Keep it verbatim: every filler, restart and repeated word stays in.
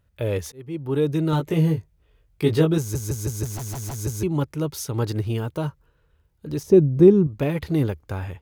ऐसे भी बुरे दिन आते हैं कि जब इस मतलब समझ नहीं आता जिससे दिल बैठने लगता है।